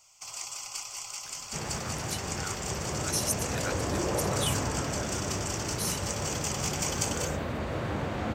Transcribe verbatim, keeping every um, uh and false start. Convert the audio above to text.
On va assister à la démonstration aussi.